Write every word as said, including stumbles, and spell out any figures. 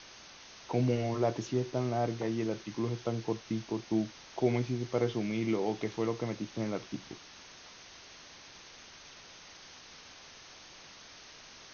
como la tesis es tan larga y el artículo es tan cortico, ¿tú cómo hiciste para resumirlo o qué fue lo que metiste en el artículo?